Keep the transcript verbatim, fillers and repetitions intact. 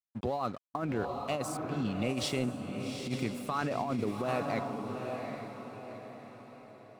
blog under S B Nation. You can find it on the web at